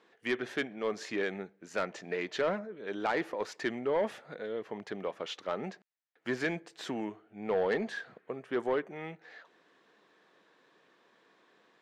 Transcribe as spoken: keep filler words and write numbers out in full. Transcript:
Wir befinden uns hier in Sankt Nature, live aus Timmendorf, äh, vom Timmendorfer Strand. Wir sind zu neunt und wir wollten